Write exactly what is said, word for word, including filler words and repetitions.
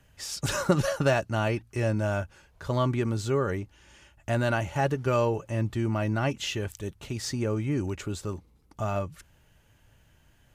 that night in uh, Columbia, Missouri. And then I had to go and do my night shift at K C O U, which was the uh,